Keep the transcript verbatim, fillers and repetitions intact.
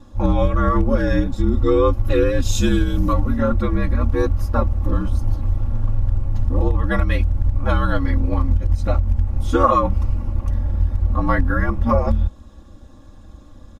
On our way to go fishing, but we got to make a pit stop first. Well, we're gonna make, now we're gonna make one pit stop. So, on my grandpa